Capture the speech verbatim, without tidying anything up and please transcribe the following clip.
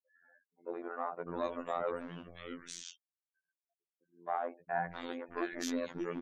Believe it or not, the coronavirus might actually embrace